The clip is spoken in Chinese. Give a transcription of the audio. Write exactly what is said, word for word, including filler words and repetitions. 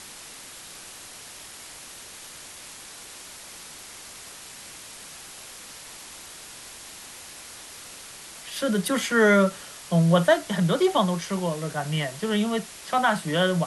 是的，就是，嗯，我在很多地方都吃过热干面，就是因为上大学晚